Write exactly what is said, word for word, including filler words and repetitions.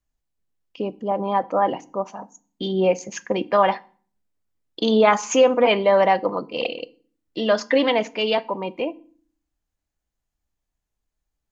que planea todas las cosas y es escritora. Y ella siempre logra como que los crímenes que ella comete